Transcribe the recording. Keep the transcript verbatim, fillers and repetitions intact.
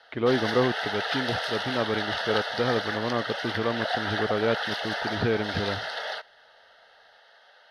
Kilo Oigam rõhutab, et kindlasti tuleb hinnapäringus pöörata tähelepanu vana katuse lammutamise korral jäätmete utiliseerimisele.